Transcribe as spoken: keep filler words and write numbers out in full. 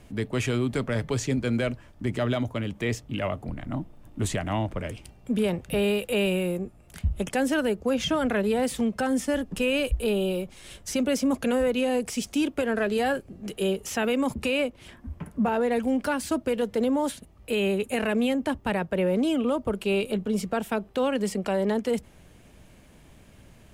de cuello de útero para después sí entender de qué hablamos con el test y la vacuna, ¿no? Luciana, vamos por ahí. Bien, eh, eh, el cáncer de cuello en realidad es un cáncer que eh, siempre decimos que no debería existir, pero en realidad eh, sabemos que va a haber algún caso, pero tenemos eh, herramientas para prevenirlo, porque el principal factor desencadenante de